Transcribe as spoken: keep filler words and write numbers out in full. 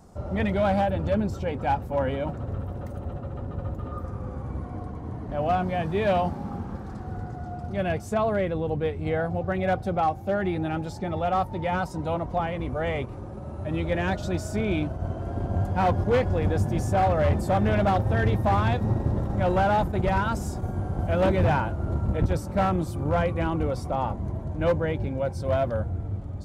I'm going to go ahead and demonstrate that for you. And what I'm going to do, I'm going to accelerate a little bit here. We'll bring it up to about thirty, and then I'm just going to let off the gas and don't apply any brake. And you can actually see how quickly this decelerates. So I'm doing about thirty-five. I'm going to let off the gas, and look at that. It just comes right down to a stop. No braking whatsoever.